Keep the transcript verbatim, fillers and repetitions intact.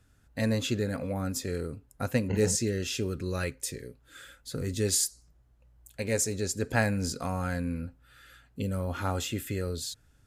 and then she didn't want to. I think mm-hmm. this year she would like to. So it just, I guess it just depends on, you know, how she feels.